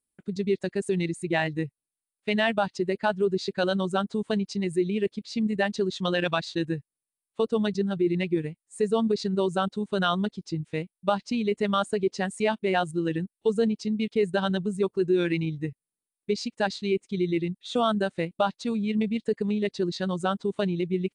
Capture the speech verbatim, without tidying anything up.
Çarpıcı bir takas önerisi geldi. Fenerbahçe'de kadro dışı kalan Ozan Tufan için ezeli rakip şimdiden çalışmalara başladı. Fotomacın haberine göre, sezon başında Ozan Tufan'ı almak için Fenerbahçe ile temasa geçen siyah-beyazlıların, Ozan için bir kez daha nabız yokladığı öğrenildi. Beşiktaşlı yetkililerin, şu anda Fenerbahçe U yirmi bir takımıyla çalışan Ozan Tufan ile birlikte